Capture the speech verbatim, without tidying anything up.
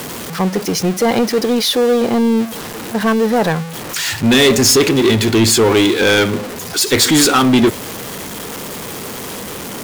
Want het is niet uh, één, twee, drie, sorry en we gaan weer verder. Nee, het is zeker niet één, twee, drie, sorry. Uh, excuses aanbieden